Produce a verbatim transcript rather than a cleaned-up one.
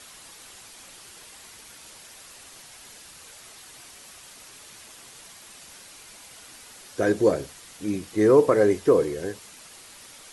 Tal cual. Y quedó para la historia, ¿eh?